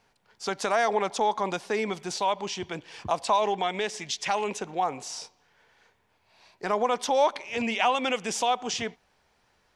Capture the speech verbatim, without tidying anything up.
So today I want to talk on the theme of discipleship, and I've titled my message, Talented Ones. And I want to talk in the element of discipleship